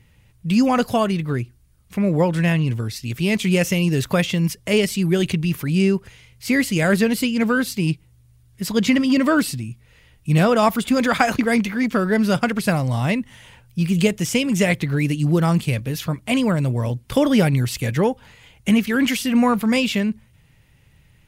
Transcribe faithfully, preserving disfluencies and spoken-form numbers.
Do you want a quality degree from a world-renowned university? If you answer yes to any of those questions, A S U really could be for you. Seriously, Arizona State University is a legitimate university. You know, it offers two hundred highly ranked degree programs, one hundred percent online. You could get the same exact degree that you would on campus from anywhere in the world, totally on your schedule. And if you're interested in more information,